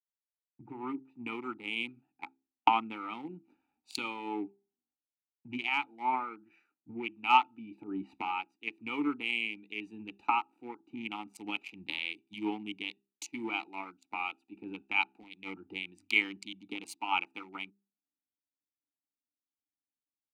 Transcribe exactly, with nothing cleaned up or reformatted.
group Notre Dame on their own. So the at-large would not be three spots. If Notre Dame is in the top fourteen on selection day, you only get two at-large spots because at that point Notre Dame is guaranteed to get a spot if they're ranked